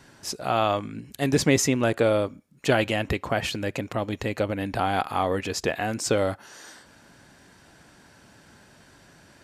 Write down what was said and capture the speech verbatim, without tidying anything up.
Um, and this may seem like a gigantic question that can probably take up an entire hour just to answer.